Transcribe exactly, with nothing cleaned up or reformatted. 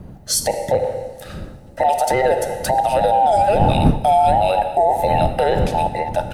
Stockholm. På natt och tidigt tog det här en ny vändning. Ingen ovanlig ökning i